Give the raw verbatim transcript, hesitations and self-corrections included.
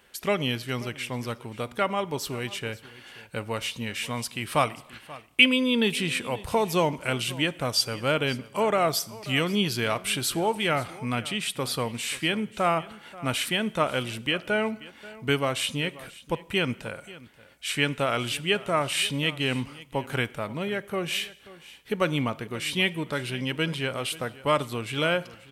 W stronie Związek Ślązaków kropka com albo słuchajcie właśnie Śląskiej Fali. Imieniny dziś obchodzą Elżbieta Seweryn oraz Dionizy, a przysłowia na dziś to są święta, na święta Elżbietę bywa śnieg podpięte. Święta Elżbieta śniegiem pokryta. No jakoś chyba nie ma tego śniegu, także nie będzie aż tak bardzo źle.